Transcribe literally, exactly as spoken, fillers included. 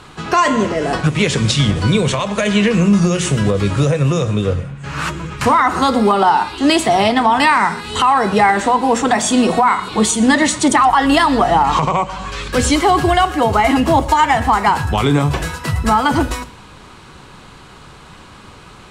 干你来了。那别生气了，你有啥不开心事能跟哥说啊呗，哥还能乐呵乐呵。昨晚喝多了，就那谁那王亮趴我耳边说跟我说点心里话，我寻思这这家伙暗恋我呀，我寻思他要跟我俩表白，想跟我发展发展。完了呢？完了他。